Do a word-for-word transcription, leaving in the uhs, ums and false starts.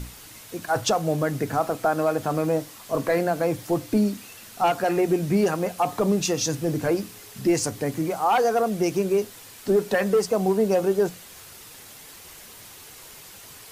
एक अच्छा मूवमेंट दिखा सकता है आने वाले समय में, और कहीं ना कहीं फोर्टी का लेवल भी हमें अपकमिंग सेशंस में दिखाई दे सकते हैं, क्योंकि आज अगर हम देखेंगे तो जो टेन डेज का मूविंग एवरेज है